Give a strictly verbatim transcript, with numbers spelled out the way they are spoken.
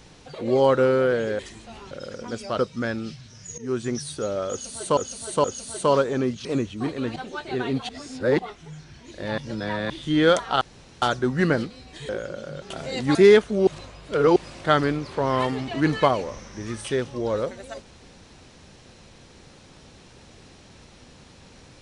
water, uh, development using uh, so, so, solar energy, energy, wind energy, in, in, right? And uh, here are, are the women. Uh, you safe water coming from wind power. This is safe water.